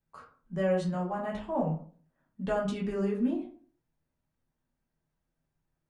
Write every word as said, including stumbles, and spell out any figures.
There is no one at home. Don't you believe me?